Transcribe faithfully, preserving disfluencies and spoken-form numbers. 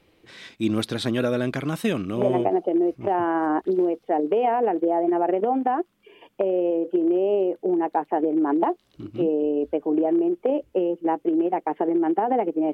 ¿Y Nuestra Señora de la Encarnación? ¿No? De la Encarnación, nuestra, uh-huh. nuestra aldea, la aldea de Navarredonda, eh, tiene una casa de hermandad, uh-huh. que peculiarmente es la primera casa de hermandad de la que tiene